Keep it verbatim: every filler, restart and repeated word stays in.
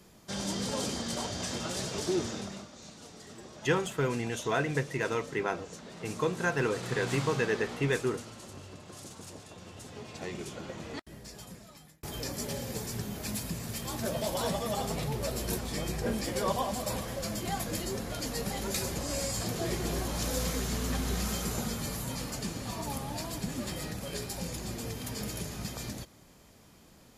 Jones fue un inusual investigador privado, en contra de los estereotipos de detectives duros.